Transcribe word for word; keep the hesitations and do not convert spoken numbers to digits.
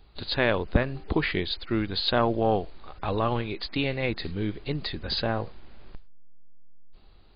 The tail then pushes through the cell wall, allowing its D N A to move into the cell.